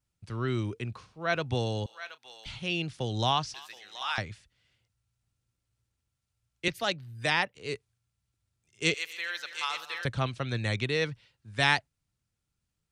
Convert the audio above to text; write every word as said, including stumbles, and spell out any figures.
through incredible, incredible painful losses in your life. It's like that. It, it, if there is a positive to come from the negative, that